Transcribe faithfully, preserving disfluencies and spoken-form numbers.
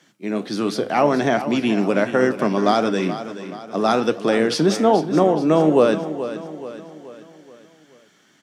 You know, because it was an hour and a half meeting. What I heard from a lot of the, a lot of the players, and it's no, no, no, what.